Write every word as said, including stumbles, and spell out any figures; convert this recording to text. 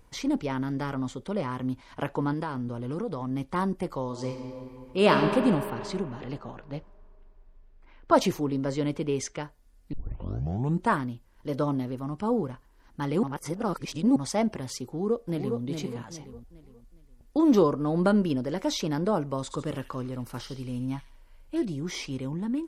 Scina piana andarono sotto le armi, raccomandando alle loro donne tante cose e anche di non farsi rubare le corde. Poi ci fu l'invasione tedesca. Lontani, le donne avevano paura, ma le uomini erano sempre al sicuro nelle undici case. Un giorno un bambino della cascina andò al bosco per raccogliere un fascio di legna e udì uscire un lamento